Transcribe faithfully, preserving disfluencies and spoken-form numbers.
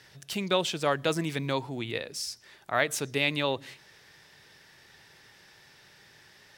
King Belshazzar doesn't even know who he is. All right, so Daniel